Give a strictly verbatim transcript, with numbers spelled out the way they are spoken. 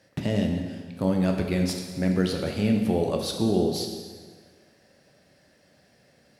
Penn going up against members of a handful of schools.